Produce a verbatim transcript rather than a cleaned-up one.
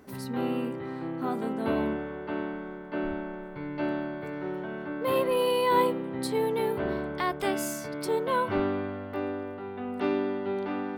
Me all alone. Maybe I'm too new at this to know